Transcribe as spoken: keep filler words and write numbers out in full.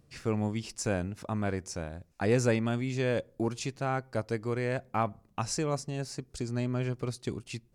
filmových cen v Americe a je zajímavý, že určitá kategorie a asi vlastně si přiznejme, že prostě určitý